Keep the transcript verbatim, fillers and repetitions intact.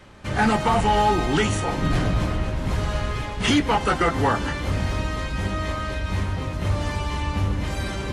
And above all, lethal. Keep up the good work.